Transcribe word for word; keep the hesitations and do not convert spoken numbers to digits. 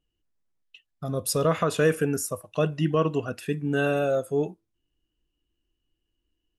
انا بصراحة شايف ان الصفقات دي برضو هتفيدنا فوق